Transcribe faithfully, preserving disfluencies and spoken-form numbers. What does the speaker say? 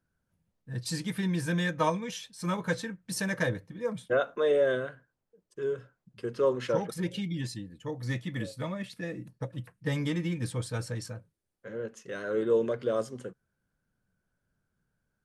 E, çizgi film izlemeye dalmış, sınavı kaçırıp bir sene kaybetti biliyor musun? Yapma ya. Tüh. Kötü olmuş Çok arkadaş. zeki birisiydi. Çok zeki birisiydi ama işte dengeli değildi sosyal sayısal. Evet yani öyle olmak lazım tabii.